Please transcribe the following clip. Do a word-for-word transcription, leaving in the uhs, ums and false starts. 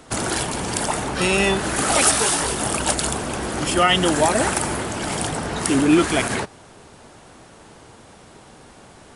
And if you are in the water, it will look like this.